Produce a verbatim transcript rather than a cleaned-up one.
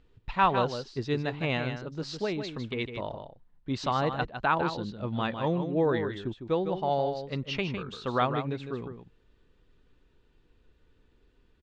The palace is in the hands of the slaves from Gaethal, beside a thousand of my own warriors who fill the halls and chambers surrounding this room.